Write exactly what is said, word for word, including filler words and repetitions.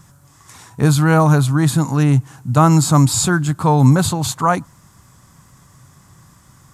Israel has recently done some surgical missile strike